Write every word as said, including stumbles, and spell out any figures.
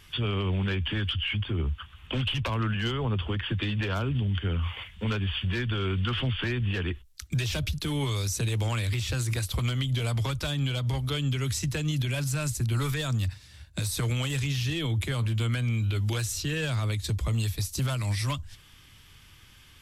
Euh, on a été tout de suite euh, conquis par le lieu, on a trouvé que c'était idéal, donc euh, on a décidé de, de foncer, d'y aller. Des chapiteaux euh, célébrant les richesses gastronomiques de la Bretagne, de la Bourgogne, de l'Occitanie, de l'Alsace et de l'Auvergne euh, seront érigés au cœur du domaine de Boissière avec ce premier festival en juin.